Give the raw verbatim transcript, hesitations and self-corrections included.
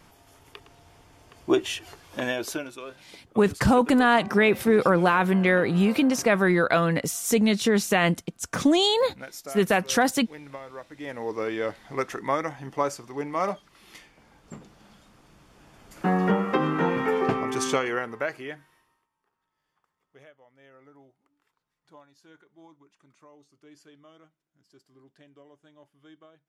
which, and as soon as I... With coconut, grapefruit, or lavender, you can discover your own signature scent. It's clean, so it's that trusted... wind motor up again, or the uh, electric motor in place of the wind motor. I'll just show you around the back here. We have on there a little tiny circuit board which controls the D C motor. It's just a little ten dollar thing off of eBay.